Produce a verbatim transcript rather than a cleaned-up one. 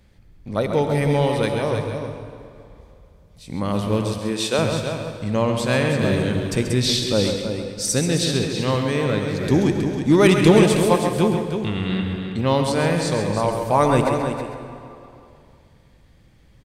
Lipo came on, I was like, yo, she might as well just be a chef. You know what I'm saying? Like, take this, sh- like, send this shit. You know what I mean? Like, just do it. You already doing it, so fucking do it. Mm-hmm. You know what I'm saying? So now finally, like,